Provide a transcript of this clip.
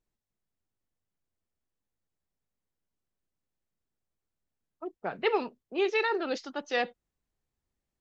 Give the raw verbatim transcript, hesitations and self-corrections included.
そっか。でも、ニュージーランドの人たちは